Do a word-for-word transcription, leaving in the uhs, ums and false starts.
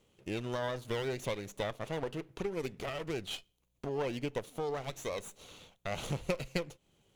In-laws, very exciting stuff. I'm talking about putting away the garbage. Boy, you get the full access. Uh, and